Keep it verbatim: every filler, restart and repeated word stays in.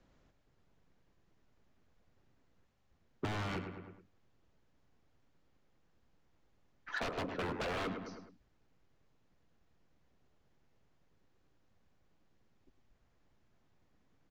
فقط في البياض.